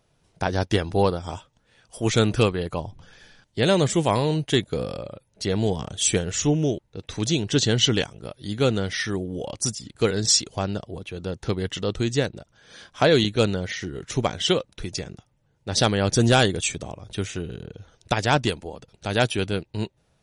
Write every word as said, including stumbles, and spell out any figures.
大家点播的哈，呼声特别高。颜亮的书房这个节目啊，选书目的途径之前是两个，一个呢是我自己个人喜欢的，我觉得特别值得推荐的，还有一个呢是出版社推荐的。那下面要增加一个渠道了，就是大家点播的，大家觉得嗯